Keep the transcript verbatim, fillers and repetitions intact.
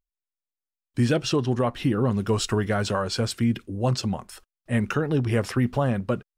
These episodes will drop here on the Ghost Story Guys R S S feed once a month, and currently we have three planned, but